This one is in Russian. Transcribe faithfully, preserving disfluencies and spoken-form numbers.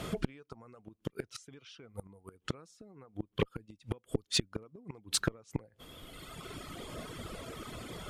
При этом она будет, это совершенно новая трасса, она будет проходить в обход всех городов, она будет скоростная.